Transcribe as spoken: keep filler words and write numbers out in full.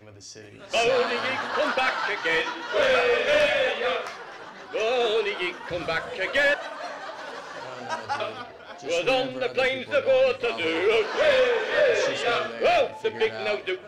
of the city. Koningin, come back again. Koningin, come back again. Was on the plains of Waterloo. Oh, the big no-do.